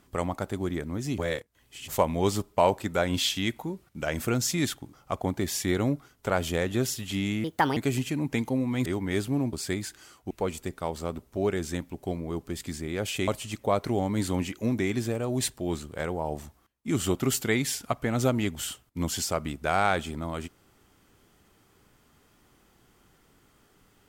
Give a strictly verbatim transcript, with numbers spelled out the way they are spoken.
para uma categoria. Não existe. É o famoso pau que dá em Chico, dá em Francisco. Aconteceram tragédias de tamanho que a gente não tem como mencionar. Eu mesmo, não vocês, o pode ter causado, por exemplo, como eu pesquisei, achei a morte de quatro homens, onde um deles era o esposo, era o alvo. E os outros três, apenas amigos. Não se sabe idade, não... A gente...